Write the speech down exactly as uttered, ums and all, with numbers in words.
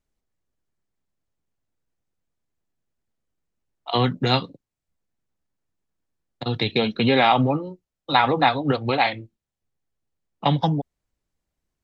Ờ được. Ừ, thì kiểu, kiểu như là ông muốn làm lúc nào cũng được, với lại ông không